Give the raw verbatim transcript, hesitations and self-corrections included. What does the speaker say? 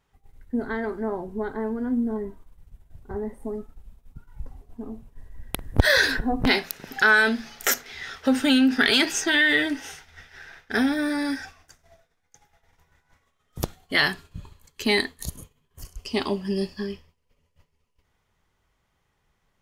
Because I don't know what I would have done, honestly. So, okay. Um, hoping for answers. Uh, yeah. Can't, can't open this eye.